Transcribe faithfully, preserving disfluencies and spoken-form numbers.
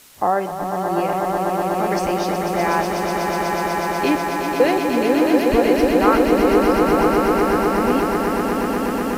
are the uh, conversations that it's good news, but it's not good news.